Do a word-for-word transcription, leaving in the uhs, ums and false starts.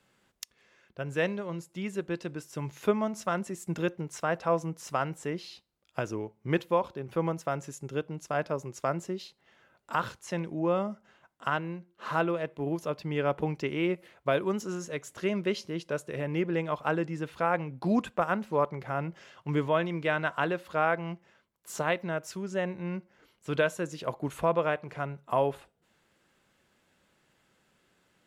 dann sende uns diese bitte bis zum fünfundzwanzigsten dritten zweitausendzwanzig, also Mittwoch, den fünfundzwanzigsten dritten zweitausendzwanzig, achtzehn Uhr an hallo at berufsoptimierer punkt de, weil uns ist es extrem wichtig, dass der Herr Nebeling auch alle diese Fragen gut beantworten kann und wir wollen ihm gerne alle Fragen zeitnah zusenden, sodass er sich auch gut vorbereiten kann auf